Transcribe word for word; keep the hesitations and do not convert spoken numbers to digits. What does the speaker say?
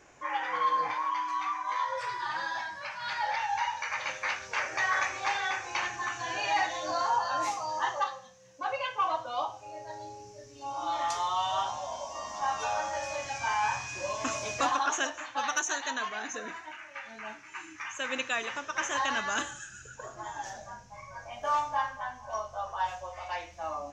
Papakasal, papakasal ka na ba? Sabi, sabi ni Carla, papakasal ka na ba? Ito ang kantan ko to para po to kayo to.